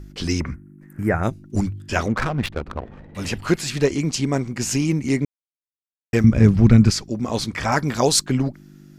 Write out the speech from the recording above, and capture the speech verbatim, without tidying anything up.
kleben. Ja. Und darum kam ich da drauf. Weil ich habe kürzlich wieder irgendjemanden gesehen, irgend, ähm, äh, wo dann das oben aus dem Kragen rausgelugt